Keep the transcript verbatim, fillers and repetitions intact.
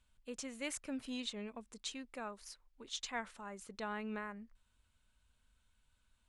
It is this confusion of the two gulfs which terrifies the dying man.